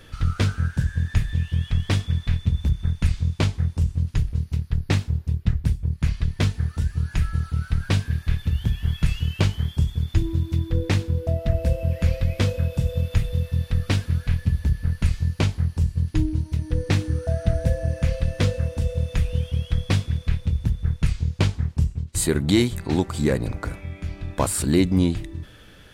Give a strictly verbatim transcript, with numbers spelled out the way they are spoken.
Сергей Лукьяненко. Последний